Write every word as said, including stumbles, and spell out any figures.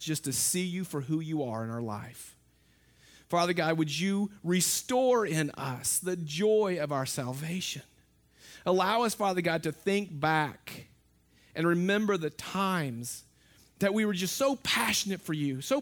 just to see you for who you are in our life. Father God, would you restore in us the joy of our salvation? Allow us, Father God, to think back and remember the times that we were just so passionate for you, so